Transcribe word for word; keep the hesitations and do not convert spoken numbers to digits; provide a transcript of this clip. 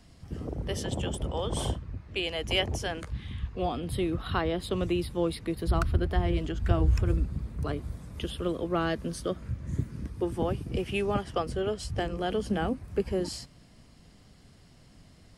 This is just us being idiots and wanting to hire some of these voice scooters out for the day and just go for a, like, just for a little ride and stuff. But Voi, if you want to sponsor us, then let us know, because